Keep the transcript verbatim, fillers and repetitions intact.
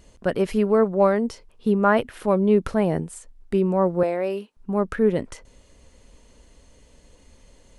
But if he were warned, he might form new plans, be more wary, more prudent.